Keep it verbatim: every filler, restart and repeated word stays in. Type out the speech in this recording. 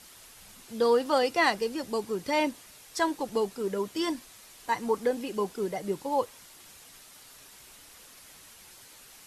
Đối với cả cái việc bầu cử thêm trong cuộc bầu cử đầu tiên tại một đơn vị bầu cử đại biểu Quốc hội.